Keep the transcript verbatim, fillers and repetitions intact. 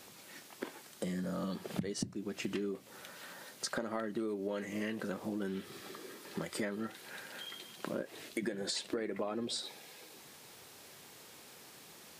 And um, basically what you do, it's kind of hard to do it with one hand because I'm holding my camera, but you're gonna spray the bottoms